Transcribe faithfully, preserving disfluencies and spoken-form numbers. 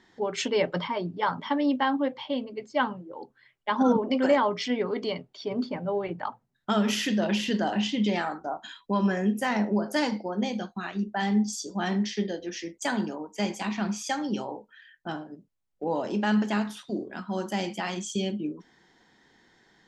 我吃的也不太一样，他们一般会配那个酱油，然后那个料汁有一点甜甜的味道。嗯，是的，是的，是这样的。我们在我在国内的话，一般喜欢吃的就是酱油再加上香油，嗯、呃，我一般不加醋，然后再加一些比如